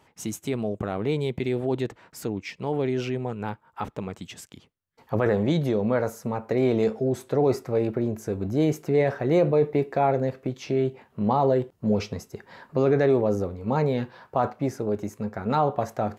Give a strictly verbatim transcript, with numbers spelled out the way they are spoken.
Система управления переводит с ручного режима на автоматический. В этом видео мы рассмотрели устройство и принцип действия хлебопекарных печей малой мощности. Благодарю вас за внимание. Подписывайтесь на канал, поставьте